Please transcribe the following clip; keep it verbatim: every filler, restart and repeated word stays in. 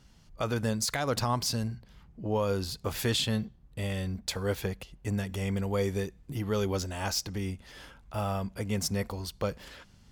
other than Skylar Thompson was efficient and terrific in that game in a way that he really wasn't asked to be um, against Nicholls. But